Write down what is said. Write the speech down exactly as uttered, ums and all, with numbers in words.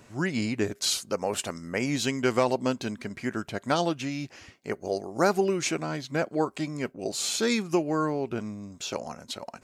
Read, it's the most amazing development in computer technology. It will revolutionize networking. It will save the world, and so on and so on.